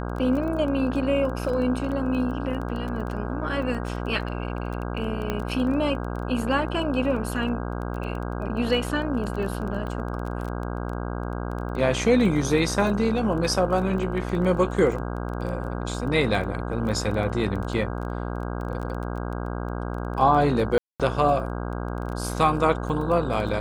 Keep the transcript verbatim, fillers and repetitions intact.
Benimle mi ilgili yoksa oyuncuyla mı ilgili bilemedim ama evet. Ya, eee, filmi izlerken giriyorum. Sen, eee, yüzeysel mi izliyorsun daha çok? Ya şöyle yüzeysel değil ama mesela ben önce bir filme bakıyorum. Eee, işte neyle alakalı? Mesela diyelim ki eee, aile böyle daha standart konularla alakalı.